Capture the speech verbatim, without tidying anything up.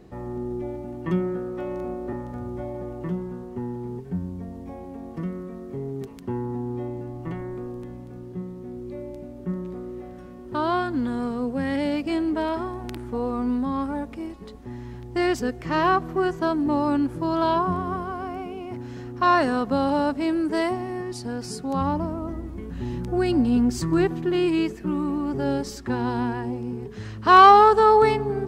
On a wagon bound for market, there's a calf with a mournful eye. High above him there's a swallow winging swiftly through the sky. How the wind